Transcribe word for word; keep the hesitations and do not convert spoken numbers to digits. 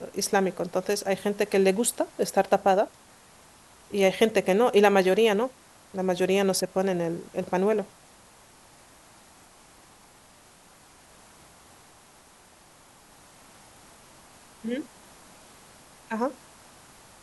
islámico. Entonces hay gente que le gusta estar tapada y hay gente que no, y la mayoría no. La mayoría no se ponen el, el pañuelo. Ujú. Ajá.